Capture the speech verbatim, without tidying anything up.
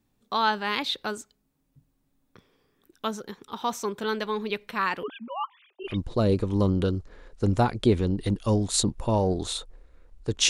alvás az, az a haszontalan, de van, hogy a káros. And plague of London than that given in Old Saint Paul's. The